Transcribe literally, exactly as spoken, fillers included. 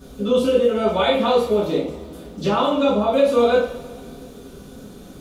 दूसरे दिन वह व्हाइट हाउस पहुंचे, जहां उनका भव्य स्वागत